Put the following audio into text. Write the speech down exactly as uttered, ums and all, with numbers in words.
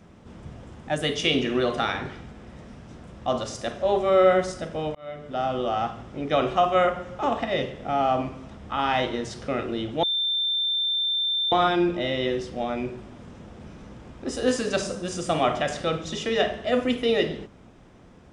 as they change in real time. I'll just step over, step over, blah, blah. You can go and hover. Oh, hey, um, I is currently one. One, A is one. This, this is just this is some of our test code to show you that everything that